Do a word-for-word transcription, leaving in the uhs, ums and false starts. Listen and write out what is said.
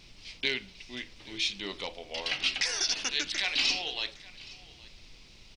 Dude, we we should do a couple more. It's kind of cool, like.